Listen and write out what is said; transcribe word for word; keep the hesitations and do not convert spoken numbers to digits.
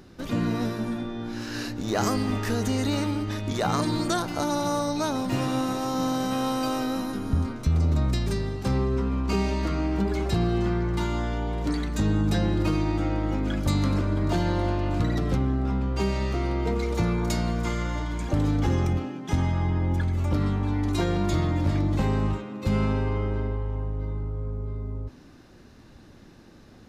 Yan kaderim, yanda ağlama.